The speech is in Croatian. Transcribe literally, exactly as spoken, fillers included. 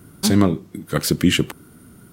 Sam imali, kak se piše,